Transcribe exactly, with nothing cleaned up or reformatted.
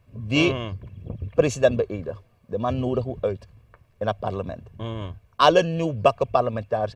die mm. president beëdigt. De man nodigt u uit in het parlement. Mm. Alle nieuwbakken parlementariërs